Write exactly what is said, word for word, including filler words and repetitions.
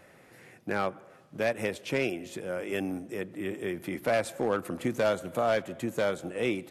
Now, that has changed. Uh, in it, if you fast forward from two thousand five to two thousand eight,